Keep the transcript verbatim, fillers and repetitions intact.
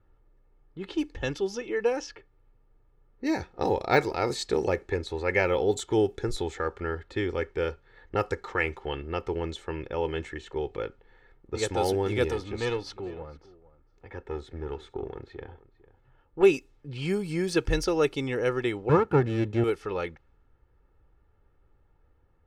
You keep pencils at your desk? Yeah. Oh, I, I still like pencils. I got an old school pencil sharpener too, like the not the crank one, not the ones from elementary school, but the you small those, one. You got yeah, those middle school middle ones. I got those middle school ones. Yeah. Wait, you use a pencil like in your everyday work, or do you do it for like?